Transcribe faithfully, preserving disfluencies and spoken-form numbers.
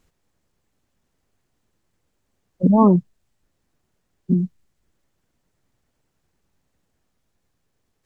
Đúng rồi. Ừ.